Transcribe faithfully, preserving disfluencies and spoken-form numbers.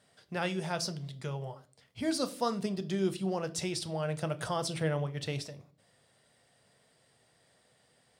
Now you have something to go on. Here's a fun thing to do if you want to taste wine and kind of concentrate on what you're tasting.